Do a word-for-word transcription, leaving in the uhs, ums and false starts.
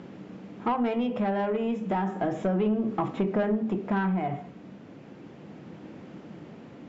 How many calories does a serving of Chicken Tikka have?